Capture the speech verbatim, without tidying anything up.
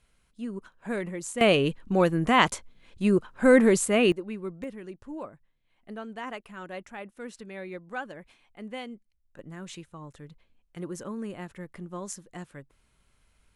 You heard her say more than that. You heard her say that we were bitterly poor. And on that account I tried first to marry your brother, and then—" But now she faltered, and it was only after a convulsive effort